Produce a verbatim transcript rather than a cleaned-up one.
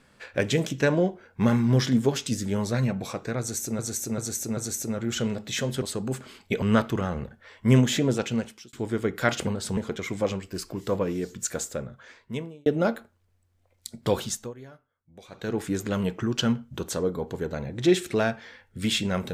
Dzięki temu mam możliwości związania bohatera ze, scena, ze, scena, ze, scena, ze scenariuszem na tysiące osobów i on naturalne. Nie musimy zaczynać w przysłowiowej karczmy, one są, chociaż uważam, że to jest kultowa i epicka scena. Niemniej jednak to historia bohaterów jest dla mnie kluczem do całego opowiadania. Gdzieś w tle wisi nam ten